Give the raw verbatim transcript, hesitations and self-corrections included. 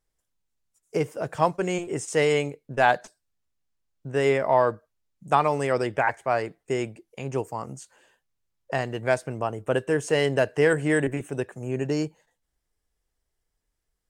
if a company is saying that they are not only are they backed by big angel funds and investment money, but if they're saying that they're here to be for the community,